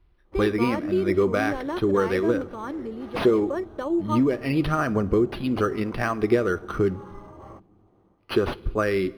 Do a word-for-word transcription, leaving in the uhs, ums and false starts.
play the game, and then they go back to where they live. So you at any time when both teams are in town together could just play